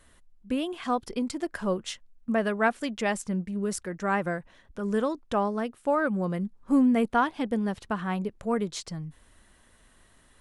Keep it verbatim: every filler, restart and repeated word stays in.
Being helped into the coach by the roughly dressed and bewhiskered driver, the little doll-like foreign woman whom they thought had been left behind at Portageton.